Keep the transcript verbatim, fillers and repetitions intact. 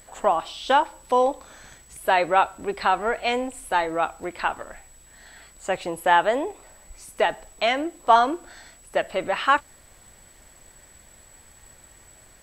cross shuffle, side rock, recover, and side rock, recover. Section seven, step and bump, step pivot hop,